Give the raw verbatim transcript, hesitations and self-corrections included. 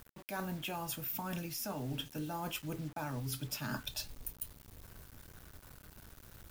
gallon jars were finally sold, the large wooden barrels were tapped.